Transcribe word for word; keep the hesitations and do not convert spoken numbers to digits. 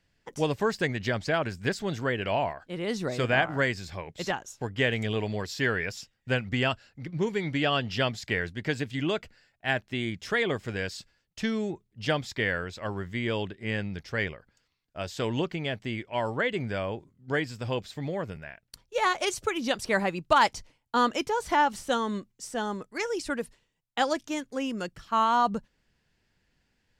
Well, the first thing that jumps out is this one's rated R. It is rated R. So that R. raises hopes. It does. For getting a little more serious than beyond, moving beyond jump scares. Because if you look at the trailer for this, two jump scares are revealed in the trailer. Uh, so looking at the R rating, though, raises the hopes for more than that. Yeah, it's pretty jump scare heavy, but um, it does have some some really sort of elegantly macabre